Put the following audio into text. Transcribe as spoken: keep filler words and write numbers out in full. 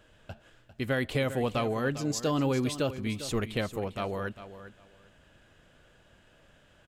be very careful with our words, and still in a way we still have to be sort of careful with our word.